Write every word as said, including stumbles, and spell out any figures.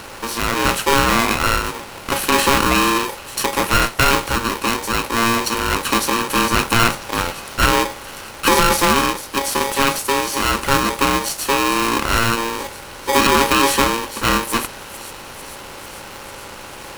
There's not much going on uh, efficiently to prevent that, and things like loans and electricity and things like that. Uh, plus, uh, it subjects these uh, permit boards to um, innovation. Uh,